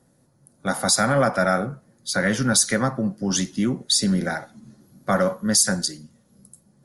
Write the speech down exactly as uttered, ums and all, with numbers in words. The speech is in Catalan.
La façana lateral segueix un esquema compositiu similar, però més senzill.